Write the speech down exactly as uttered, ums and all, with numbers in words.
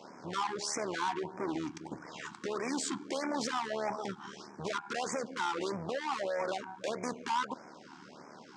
no cenário político. Por isso, temos a honra de apresentá-lo em boa hora, editado